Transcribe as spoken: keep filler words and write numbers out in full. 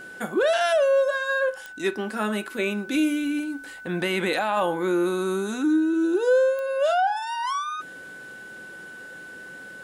You can call me Queen Bee, and baby I'll rule.